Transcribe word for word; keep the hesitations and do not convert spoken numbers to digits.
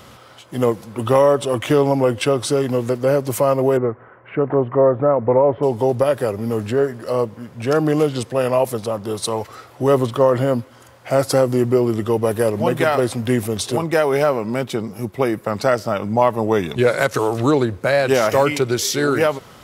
you know, the guards are killing them, like Chuck said. You know, they, they have to find a way to shut those guards down, but also go back at them. You know, Jerry, uh, Jeremy Lynch is playing offense out there, so whoever's guarding him has to have the ability to go back at him, one make guy, him play some defense too. One guy we haven't mentioned who played fantastic tonight was Marvin Williams. Yeah, after a really bad yeah, start he, to this series.